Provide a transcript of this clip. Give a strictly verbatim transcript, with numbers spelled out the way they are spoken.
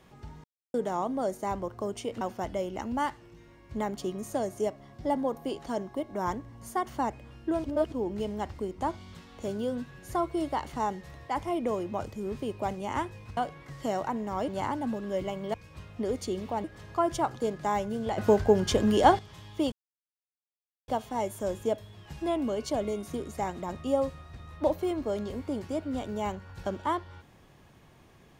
Từ đó mở ra một câu chuyện ngọc và đầy lãng mạn. Nam chính Sở Diệp là một vị thần quyết đoán, sát phạt, luôn tuân thủ nghiêm ngặt quy tắc. Thế nhưng, sau khi gạ phàm, đã thay đổi mọi thứ vì Quan Nhã, khéo ăn nói. Nhã là một người lành lợi. Nữ chính Quan coi trọng tiền tài nhưng lại vô cùng trượng nghĩa. Vì gặp phải Sở Diệp nên mới trở lên dịu dàng đáng yêu. Bộ phim với những tình tiết nhẹ nhàng, ấm áp